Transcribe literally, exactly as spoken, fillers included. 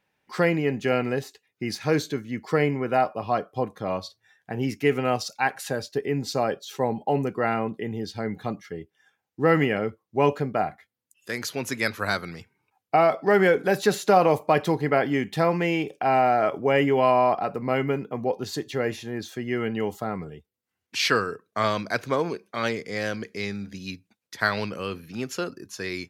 Ukrainian journalist. He's host of Ukraine Without the Hype podcast, and he's given us access to insights from on the ground in his home country. Romeo, welcome back. Thanks once again for having me. Uh, Romeo, let's just start off by talking about you. Tell me uh, where you are at the moment and what the situation is for you and your family. Sure. Um, at the moment, I am in the town of Vinica. It's a